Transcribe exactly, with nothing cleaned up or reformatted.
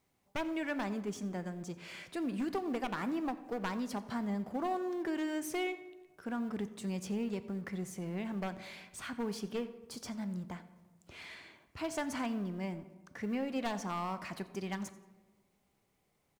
밥류를 많이 드신다든지 좀 유독 내가 많이 먹고 많이 접하는 그런 그릇을, 그런 그릇 중에 제일 예쁜 그릇을 한번 사보시길 추천합니다. 팔삼사이 님은 금요일이라서 가족들이랑